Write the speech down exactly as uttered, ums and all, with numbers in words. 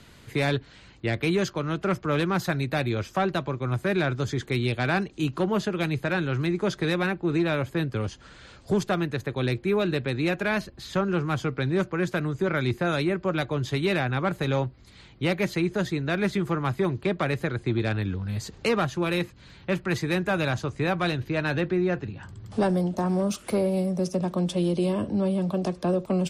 y aquellos con otros problemas sanitarios. Falta por conocer las dosis que llegarán y cómo se organizarán los médicos que deban acudir a los centros. Justamente este colectivo, el de pediatras, son los más sorprendidos por este anuncio realizado ayer por la consellera Ana Barceló, ya que se hizo sin darles información que parece recibirán el lunes. Eva Suárez es presidenta de la Sociedad Valenciana de Pediatría. Lamentamos que desde la Consellería no hayan contactado con los